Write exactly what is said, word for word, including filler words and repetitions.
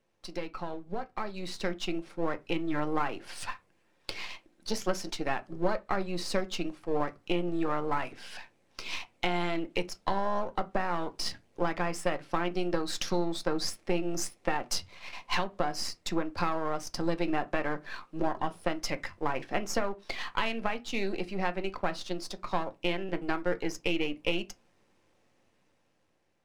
today called What Are You Searching For in Your Life? Just listen to that. What are you searching for in your life? And it's all about, like I said, finding those tools, those things that help us to empower us to living that better, more authentic life. And so I invite you, if you have any questions, to call in. The number is eight eight eight,